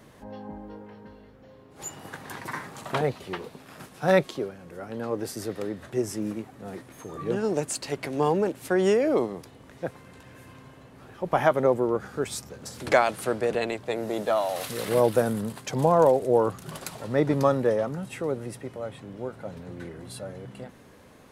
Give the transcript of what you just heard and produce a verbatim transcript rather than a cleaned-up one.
Thank you. Thank you, Andrew. I know this is a very busy night for you. No, let's take a moment for you. I hope I haven't over-rehearsed this. God forbid anything be dull. Yeah, well, then, tomorrow or, or maybe Monday, I'm not sure whether these people actually work on New Year's. I can't